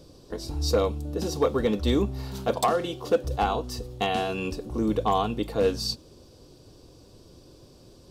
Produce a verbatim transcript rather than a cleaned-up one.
So this is what we're going to do. I've already clipped out and glued on because